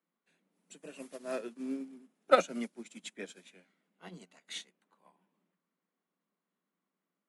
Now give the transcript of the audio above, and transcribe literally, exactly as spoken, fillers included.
Przepraszam pana, proszę mnie puścić, śpieszę się. A nie tak szybko.